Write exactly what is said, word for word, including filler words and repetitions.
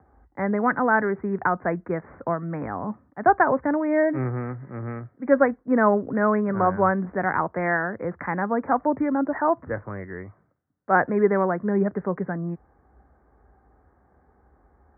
and they weren't allowed to receive outside gifts or mail. I thought that was kind of weird. Mm-hmm, mm-hmm. Because, like, you know, knowing in loved uh, ones that are out there is kind of, like, helpful to your mental health. Definitely agree. But maybe they were like, no, you have to focus on you.